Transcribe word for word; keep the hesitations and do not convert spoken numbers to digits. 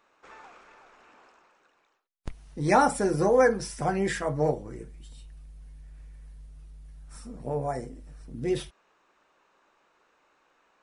Ja se zovem Staniša Bogojević. Ovaj,